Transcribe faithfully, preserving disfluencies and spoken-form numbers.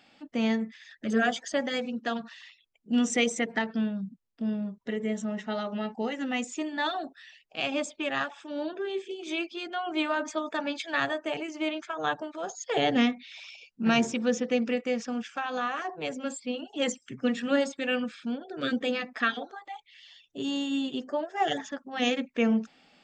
Entendo. Mas eu acho que você deve, então, não sei se você está com, com pretensão de falar alguma coisa, mas se não, é respirar fundo e fingir que não viu absolutamente nada até eles virem falar com você, né? Mas se Uhum. você tem pretensão de falar, mesmo assim, respi- continua respirando fundo, mantenha calma e, e conversa com ele,